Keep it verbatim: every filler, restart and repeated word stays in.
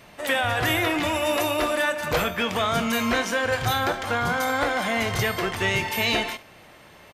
प्यारी मूरत भगवान नजर आता है जब देखें।